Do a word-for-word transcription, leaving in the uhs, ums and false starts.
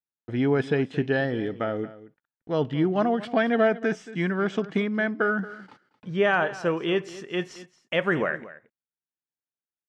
of U S A Today about, well, do you want to explain about this universal team member? Yeah, so it's it's everywhere.